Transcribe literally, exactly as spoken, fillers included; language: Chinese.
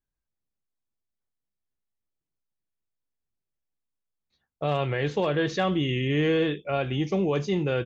呃，没错，这相比于呃离中国近的